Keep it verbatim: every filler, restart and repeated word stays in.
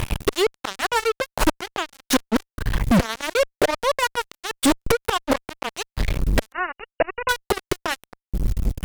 এই কারাগারিটা খুলে দেওয়ার জন্য দালালের কত টাকা দিয়ে যুক্তি সংগত ভাবে তারা অনুমান করতে পারে।